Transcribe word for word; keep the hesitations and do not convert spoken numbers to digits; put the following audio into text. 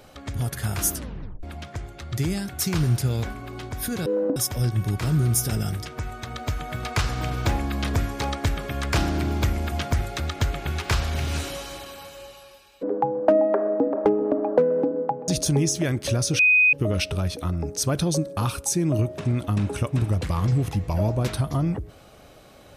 Podcast. Der Thementalk für das Oldenburger Münsterland. Sich zunächst wie ein klassischer Bürgerstreich an. zweitausendachtzehn rückten am Cloppenburger Bahnhof die Bauarbeiter an.